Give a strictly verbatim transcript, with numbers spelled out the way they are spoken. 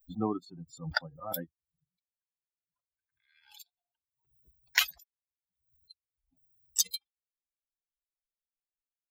Just notice it at some point. All right.